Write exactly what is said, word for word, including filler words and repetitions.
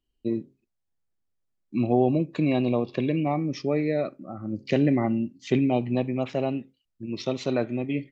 ما هو ممكن يعني لو اتكلمنا عنه شوية هنتكلم عن فيلم أجنبي مثلا، مسلسل أجنبي.